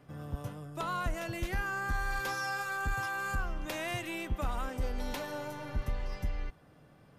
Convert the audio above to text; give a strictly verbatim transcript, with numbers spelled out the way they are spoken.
पायलिया मेरी पायलिया।